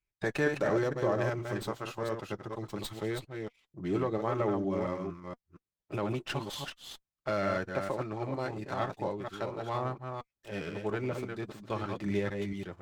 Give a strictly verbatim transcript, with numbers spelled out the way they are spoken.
تكاد أو يبدو عليها الفلسفة شوية وتكاد تكون فلسفية. بيقولوا يا جماعة لو لو مية شخص آه، اتفقوا إن هما يتعاركوا أو يتخانقوا مع آه، الغوريلا في ادية الظهر دي اللي هي كبيرة،